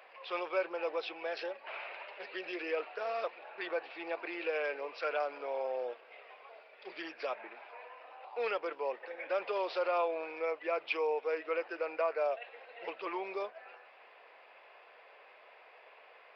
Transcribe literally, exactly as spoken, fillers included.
Sono ferme da quasi un mese e quindi in realtà prima di fine aprile non saranno utilizzabili. Una per volta, intanto sarà un viaggio, tra virgolette, d'andata molto lungo.